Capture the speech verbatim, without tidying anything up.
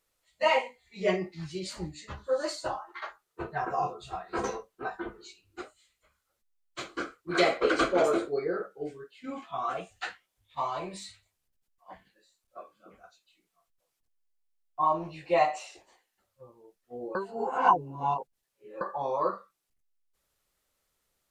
Then begin the easy solution for this side. Now the other side is the left easy. We get h bar squared over two pi times, um, this, oh no, that's a two. Um, you get, oh boy, wow, R